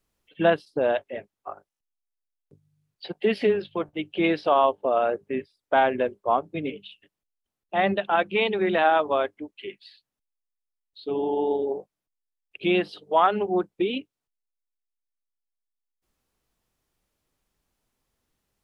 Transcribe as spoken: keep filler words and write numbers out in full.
plus uh, M R. So this is for the case of uh, this parallel combination. And again, we'll have uh, two cases. So case one would be